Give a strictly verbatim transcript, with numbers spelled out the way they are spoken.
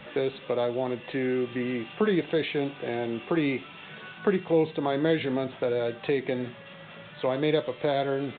this, but I wanted to be pretty efficient and pretty pretty close to my measurements that I had taken. So I made up a pattern